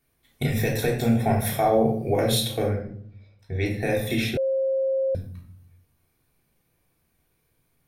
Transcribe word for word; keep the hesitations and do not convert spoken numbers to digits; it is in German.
In Vertretung von Frau Wallström wird Herr Fischler.